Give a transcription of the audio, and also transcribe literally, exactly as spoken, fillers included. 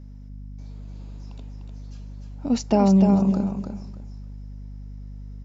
Устал немного.